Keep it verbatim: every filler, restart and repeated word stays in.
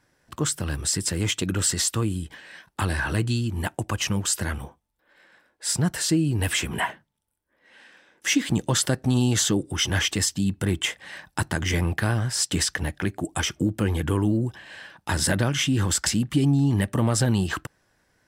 Nad kostelem sice ještě kdosi stojí, ale hledí na opačnou stranu. Snad si ji nevšimne. Všichni ostatní jsou už naštěstí pryč a tak ženka stiskne kliku až úplně dolů a za dalšího skřípění nepromazaných